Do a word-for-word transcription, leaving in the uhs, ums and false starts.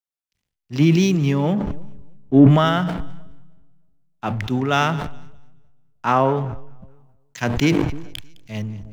Lily Neo, Umar Abdullah Al Khatib, and